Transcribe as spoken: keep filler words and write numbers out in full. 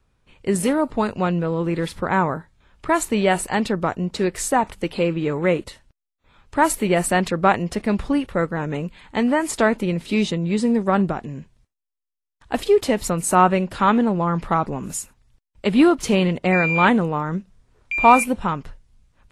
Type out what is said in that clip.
is zero point one milliliters per hour. Press the Yes Enter button to accept the K V O rate. Press the Yes Enter button to complete programming and then start the infusion using the Run button. A few tips on solving common alarm problems. If you obtain an error in line alarm, pause the pump.